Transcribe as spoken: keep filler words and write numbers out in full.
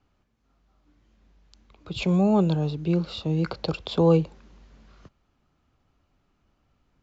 почему он разбился виктор цой